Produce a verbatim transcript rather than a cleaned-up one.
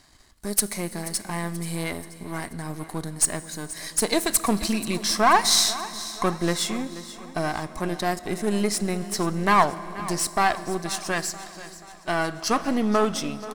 But it's okay, guys, I am here right now recording this episode. So if it's completely trash, God bless you, uh, I apologize. But if you're listening till now, despite all the stress, uh, drop an emoji